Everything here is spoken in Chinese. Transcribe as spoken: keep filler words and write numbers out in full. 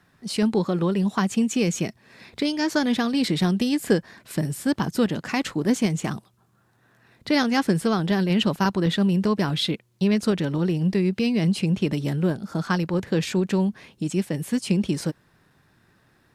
宣布和罗琳划清界限，这应该算得上历史上第一次粉丝把作者开除的现象了。这两家粉丝网站联手发布的声明都表示，因为作者罗琳对于边缘群体的言论和哈利波特书中以及粉丝群体所